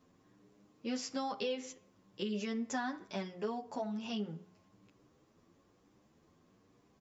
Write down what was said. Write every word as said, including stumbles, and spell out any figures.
Yusnor Ef, Adrian Tan, and Loh Kok Heng.